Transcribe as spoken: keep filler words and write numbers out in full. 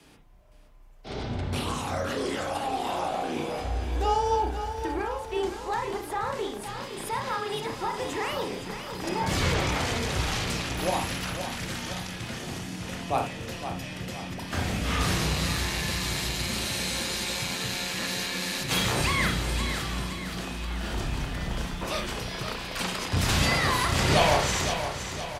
No! The room's being flooded with zombies. Somehow we need to flood the drain. What? What? What?